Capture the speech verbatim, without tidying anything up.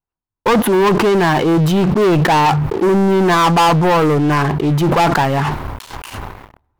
Otu nwoke na-eji clay ka unyi na-agba bọọlụ na-ejikwa ka ya.